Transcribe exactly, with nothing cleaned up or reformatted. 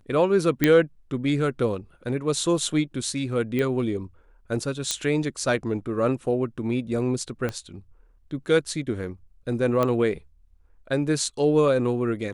It always appeared to be her turn, and it was so sweet to see her dear William, and such a strange excitement to run forward to meet young Mister Preston, to curtsy to him, and then run away. And this over and over again.